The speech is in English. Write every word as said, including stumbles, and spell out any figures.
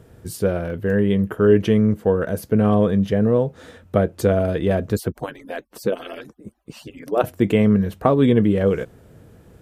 is uh, very encouraging for Espinal in general. But uh, yeah, disappointing that uh, he left the game and is probably going to be out